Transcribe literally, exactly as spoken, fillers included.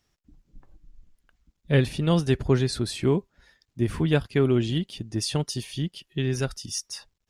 Elle finance des projets sociaux, des fouilles archéologiques, des scientifiques et des artistes.